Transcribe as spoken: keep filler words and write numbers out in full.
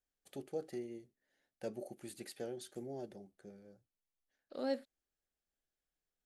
Surtout toi, t'es, t'as beaucoup plus d'expérience que moi, donc euh, Ouais,